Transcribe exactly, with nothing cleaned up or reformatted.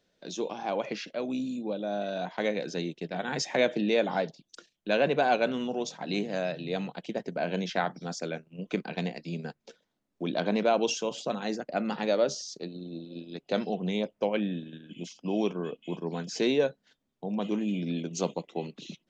ذوقها وحش قوي ولا حاجه زي كده. انا عايز حاجه في اللي هي العادي. الاغاني بقى اغاني نرقص عليها، اللي هي م- اكيد هتبقى اغاني شعبي مثلا، ممكن اغاني قديمه. والاغاني بقى بص يا اسطى، انا عايزك اهم حاجه بس الكام اغنيه بتوع السلو والر- والرومانسيه، هم دول اللي تظبطهم لي.